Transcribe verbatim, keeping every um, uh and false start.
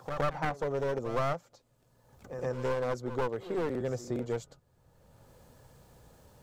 Clubhouse over there to the left. And then as we go over here, you're going to see just